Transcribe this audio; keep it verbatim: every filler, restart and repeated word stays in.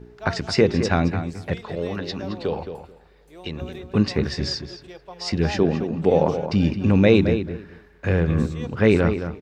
acceptere den tanke, at corona ligesom udgjorde en undtagelsessituation, hvor de normale øhm, regler